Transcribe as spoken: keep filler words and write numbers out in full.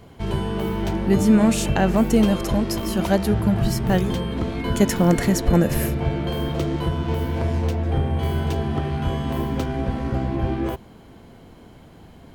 Le dimanche à vingt et une heures trente sur Radio Campus Paris quatre-vingt-treize virgule neuf.